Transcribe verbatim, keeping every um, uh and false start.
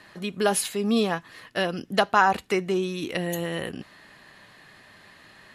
di blasfemia eh, da parte dei... Eh,